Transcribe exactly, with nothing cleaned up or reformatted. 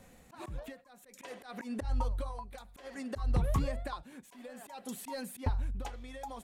Fiesta secreta brindando con café, brindando fiesta. Silencia tu ciencia, dormiremos